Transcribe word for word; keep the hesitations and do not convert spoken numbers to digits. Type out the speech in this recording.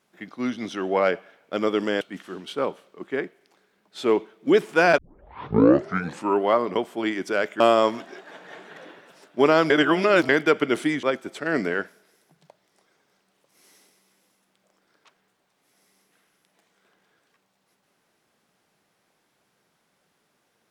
Conclusions are why another man speaks for himself, okay? So with that, for a while, and hopefully it's accurate. Um, when I'm I end up in Ephesians, I'd like to turn there.